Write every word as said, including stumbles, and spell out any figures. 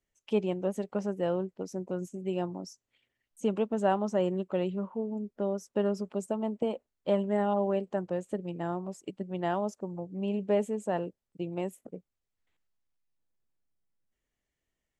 queriendo hacer cosas de adultos. Entonces, digamos, siempre pasábamos ahí en el colegio juntos, pero supuestamente él me daba vuelta, entonces terminábamos y terminábamos como mil veces al trimestre.